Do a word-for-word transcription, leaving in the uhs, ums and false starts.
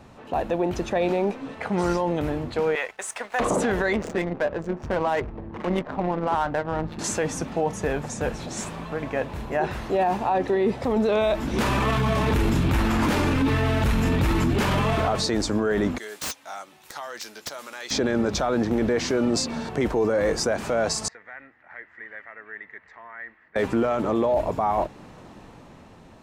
like the winter training. Come along and enjoy it. It's competitive racing, but as if like when you come on land, everyone's just so supportive, so it's just really good. Yeah. Yeah, I agree. Come and do it. I've seen some really good um, courage and determination in the challenging conditions. People that it's their first event, hopefully they've had a really good time. They've learned a lot about